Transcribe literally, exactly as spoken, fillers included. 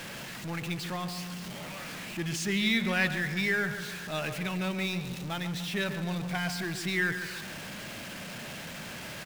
Morning, Kings Cross. Good to see you. Glad you're here. Uh, if you don't know me, my name's Chip. I'm one of the pastors here.